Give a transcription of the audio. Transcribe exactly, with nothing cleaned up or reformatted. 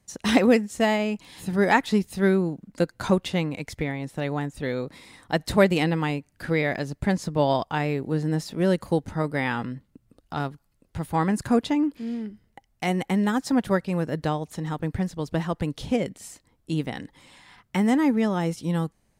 I would say through actually through the coaching experience that I went through uh, toward the end of my career as a principal, I was in this really cool program of performance coaching mm. and, and not so much working with adults and helping principals, but helping kids even. And then I realized, you know,